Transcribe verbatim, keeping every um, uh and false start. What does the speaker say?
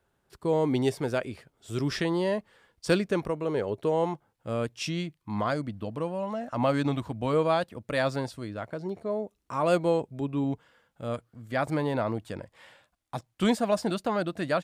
my nie sme za ich zrušenie. Celý ten problém je o tom, či majú byť dobrovoľné a majú jednoducho bojovať o priazeň svojich zákazníkov, alebo budú viac menej nanútené. A tu im sa vlastne dostávame do tej ďalšej